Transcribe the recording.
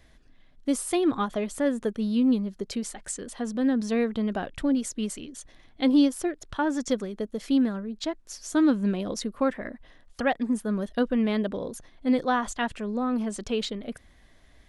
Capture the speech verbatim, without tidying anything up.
This same author says that the union of the two sexes has been observed in about twenty species, and he asserts positively that the female rejects some of the males who court her, threatens them with open mandibles, and at last, after long hesitation,